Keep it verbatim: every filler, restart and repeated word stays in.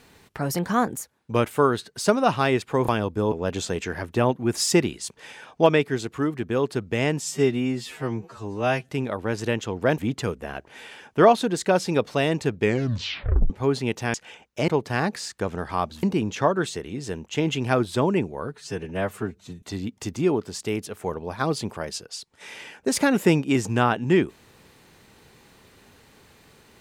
Pros and cons. But first, some of the highest-profile bills in the legislature have dealt with cities. Lawmakers approved a bill to ban cities from collecting a residential rent, vetoed that. They're also discussing a plan to ban imposing a tax, rental tax. Governor Hobbs ending charter cities and changing how zoning works in an effort to, to, to deal with the state's affordable housing crisis. This kind of thing is not new.